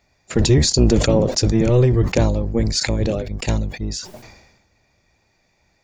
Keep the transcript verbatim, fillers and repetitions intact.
Produced and developed of the early Rogallo wing skydiving canopies.